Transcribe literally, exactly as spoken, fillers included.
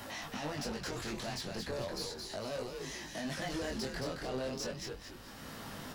I went to the cookery class with the girls, hello, and I learned to cook, I learned to